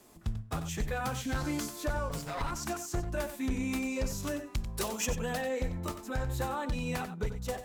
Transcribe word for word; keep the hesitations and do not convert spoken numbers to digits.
A čekáš na výstřel, zda láska se trefí, jestli toužebné je to tvé přání, aby tě